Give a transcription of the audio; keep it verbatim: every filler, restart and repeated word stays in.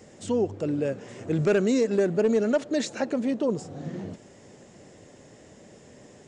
سوق البرميل البرميل النفط ماش تتحكم فيه تونس.